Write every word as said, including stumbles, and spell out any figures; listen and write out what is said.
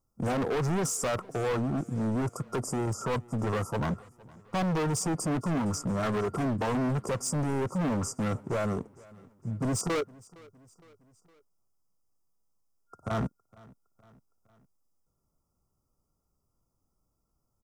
Yani o Reels'lar, o YouTube'daki short videolar falan tam böyle şey için yapılmamış mı ya? Böyle tam bağımlılık yapsın diye yapılmamış mı? Yani birisi yani